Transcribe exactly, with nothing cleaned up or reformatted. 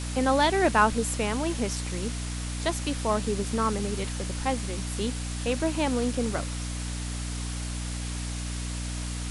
In a letter about his family history, just before he was nominated for the presidency, Abraham Lincoln wrote,